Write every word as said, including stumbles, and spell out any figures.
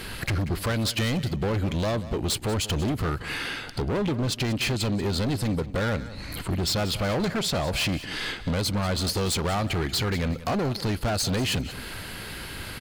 To who befriends Jane, to the boy who loved but was forced to leave her, the world of Miss Jane Chisholm is anything but barren. Free to satisfy only herself, she mesmerizes those around her, exerting an unearthly fascination.